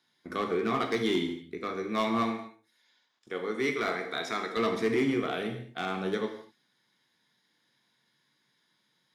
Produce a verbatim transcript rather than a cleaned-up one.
Coi thử nó là cái gì, thì coi thử ngon không. Rồi mới viết là tại sao lại có lòng xe điếu như vậy. À là do